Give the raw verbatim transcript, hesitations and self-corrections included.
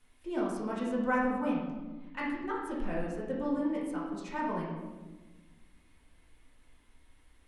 feel so much as a breath of wind, and could not suppose that the balloon itself was traveling.